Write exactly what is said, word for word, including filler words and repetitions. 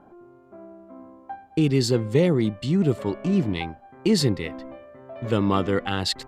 "It is a very beautiful evening, isn't it?" the mother asked